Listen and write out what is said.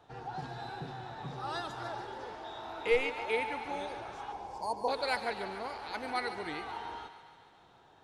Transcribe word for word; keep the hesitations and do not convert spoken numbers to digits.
এই এইটুকু অব্যাহত রাখার জন্য আমি মনে করি